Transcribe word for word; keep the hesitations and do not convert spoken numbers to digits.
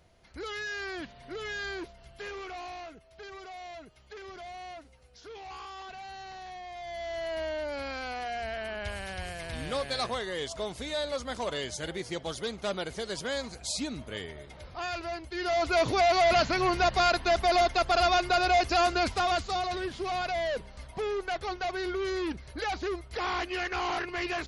Luis, Luis, tiburón, tiburón, tiburón, Suárez. No te la juegues, confía en los mejores. Servicio postventa Mercedes-Benz siempre. Al veintidós de juego, la segunda parte, pelota para la banda derecha donde estaba solo Luis Suárez. Pugna con David Luiz, le hace un caño enorme y después